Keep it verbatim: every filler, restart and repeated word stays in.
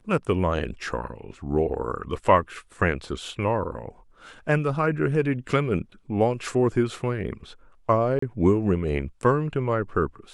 Let the lion Charles roar, the fox Francis snarl, and the hydra-headed Clement launch forth his flames. I will remain firm to my purpose,